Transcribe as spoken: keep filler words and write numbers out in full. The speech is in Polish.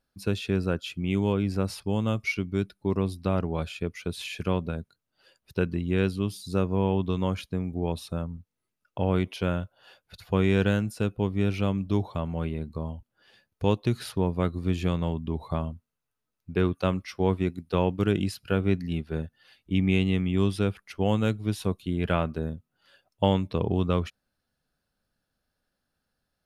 Słońce się zaćmiło i zasłona przybytku rozdarła się przez środek. Wtedy Jezus zawołał donośnym głosem: Ojcze, w Twoje ręce powierzam ducha mojego. Po tych słowach wyzionął ducha. Był tam człowiek dobry i sprawiedliwy, imieniem Józef, członek Wysokiej Rady. On to udał się